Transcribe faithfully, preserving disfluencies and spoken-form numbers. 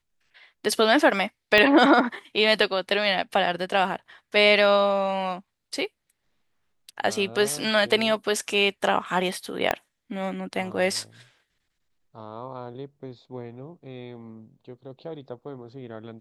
Después me enfermé, pero y me tocó terminar, parar de trabajar. Pero sí, así pues Ah, no he ok. tenido pues que trabajar y estudiar. No, no tengo eso. Ah, ah, vale, pues bueno, em, yo creo que ahorita podemos seguir hablando.